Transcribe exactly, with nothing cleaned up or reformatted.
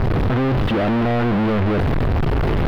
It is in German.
Die Anlage, die wir hier